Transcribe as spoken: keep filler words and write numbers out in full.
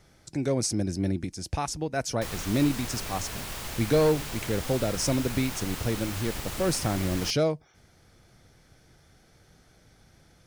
can go and submit as many beats as possible. That's right, as many beats as possible. We go, we create a folder out of some of the beats, and we play them here for the first time here on the show.